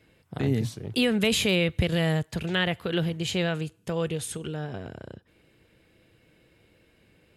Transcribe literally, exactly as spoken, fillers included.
Anche sì. Io invece, per tornare a quello che diceva Vittorio sul